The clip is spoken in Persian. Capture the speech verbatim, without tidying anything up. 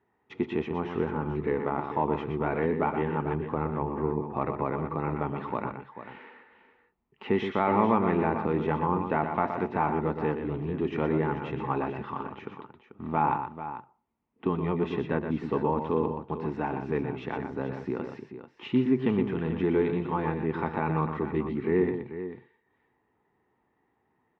که چشماش روی هم میره و خوابش میبره، بقیه حمله میکنن و اون رو پاره پاره میکنن و میخورن. کشورها و ملت‌های جهان در فصل تغییرات اقلیمی دچار همچین حالتی خواهند شد و دنیا به شدت بی‌ثبات و متزلزل میشه از نظر سیاسی. چیزی که میتونه جلوی این آینده خطرناک رو بگیره